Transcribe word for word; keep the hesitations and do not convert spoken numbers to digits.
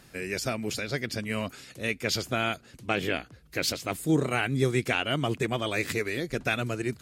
Eh, ja saben vostès, aquest senyor eh, que s'està, vaja, que s'està forrant, ja ho dic ara, amb el tema de l'A G B, que tant a Madrid